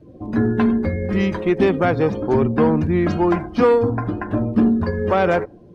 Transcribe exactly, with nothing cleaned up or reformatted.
y que te vayas por donde voy yo para